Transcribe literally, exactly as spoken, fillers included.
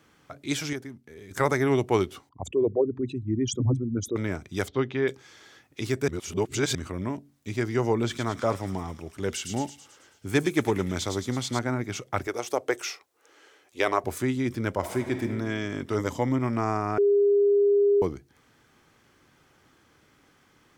Ίσως γιατί ε, κράταγε λίγο το πόδι του. Αυτό το πόδι που είχε γυρίσει στο μάτς με την Εστονία. Γι' αυτό και είχε τέτοιο. Του ντόπιζε σε μήχρονο, είχε δύο βολές και ένα κάρφωμα από κλέψιμο. Δεν μπήκε πολύ μέσα. Δοκίμασε να κάνει αρκετά σούτ απ' έξω. Για να αποφύγει την επαφή και την, ε, το ενδεχόμενο να. Πόδι.